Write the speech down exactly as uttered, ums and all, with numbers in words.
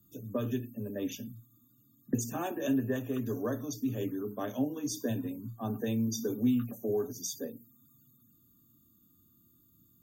budget in the nation. It's time to end the decades of reckless behavior by only spending on things that we can afford as a state.